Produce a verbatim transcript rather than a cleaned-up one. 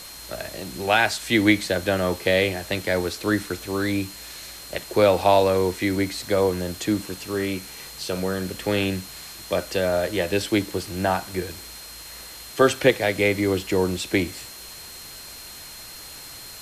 Uh, in the last few weeks, I've done okay. I think I was three for three at Quail Hollow a few weeks ago, and then two for three somewhere in between. But, uh, yeah, this week was not good. First pick I gave you was Jordan Spieth.